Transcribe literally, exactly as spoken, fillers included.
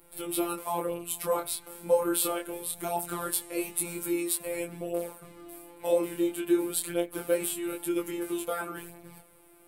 Systems on autos, trucks, motorcycles, golf carts, A T Vs, and more. All you need to do is connect the base unit to the vehicle's battery.